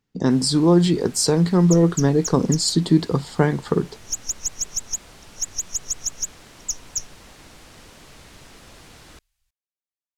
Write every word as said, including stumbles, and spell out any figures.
and Zoology at Senckenberg Medical Institute of Frankfurt.